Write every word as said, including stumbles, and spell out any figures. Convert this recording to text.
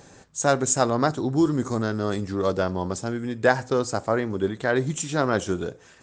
سر به سلامت عبور میکنن اینجور آدما. مثلا ببینید ده تا سفر این مدلی کرده هیچیش هم نشده،